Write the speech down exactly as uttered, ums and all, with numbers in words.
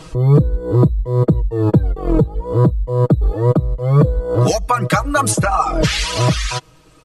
Oppan Gangnam Style.